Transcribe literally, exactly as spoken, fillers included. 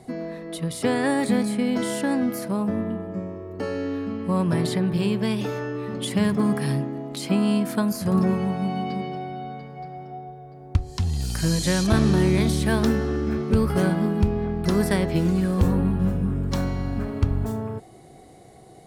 就学着去顺从。我满身疲惫，却不敢轻易放松。可这漫漫人生，如何不再平庸？